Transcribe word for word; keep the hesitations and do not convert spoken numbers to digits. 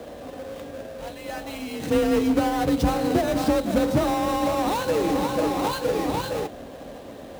خیبر کنده شد ز جا